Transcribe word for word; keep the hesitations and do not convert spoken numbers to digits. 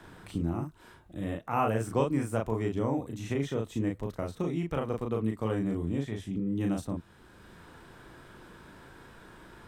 kina, ale zgodnie z zapowiedzią dzisiejszy odcinek podcastu i prawdopodobnie kolejny również, jeśli nie nastąpi